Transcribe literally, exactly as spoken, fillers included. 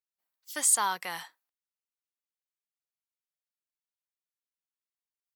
Versager.